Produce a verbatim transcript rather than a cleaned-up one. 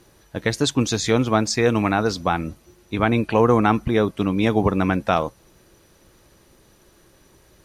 Aquestes concessions van ser anomenades ban i van incloure una àmplia autonomia governamental.